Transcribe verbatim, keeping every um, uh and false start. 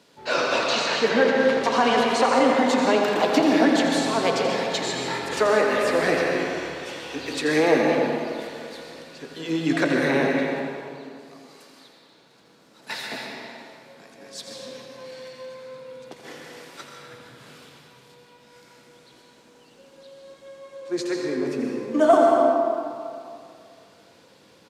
Oh, Jesus, you hurt? Oh, honey, I'm sorry. I didn't hurt you, honey. I didn't hurt you. Sorry, I didn't hurt you. It's all right. It's all right. It's your hand. You, you cut your hand. Please take me with you. No!